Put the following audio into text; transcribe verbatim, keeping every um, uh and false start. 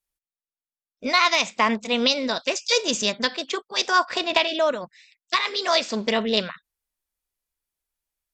Nada es tan tremendo. Te estoy diciendo que yo puedo generar el oro. Para mí no es un problema.